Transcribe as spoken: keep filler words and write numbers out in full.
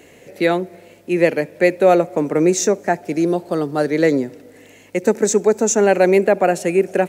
y de respeto a los compromisos que adquirimos con los madrileños. Estos presupuestos son la herramienta para seguir transformando